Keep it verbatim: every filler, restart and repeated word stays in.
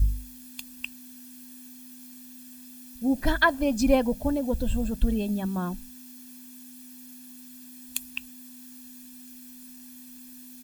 Guka athĩnjire ngũkũ nĩguo tũcũcũ tũrĩe nyama.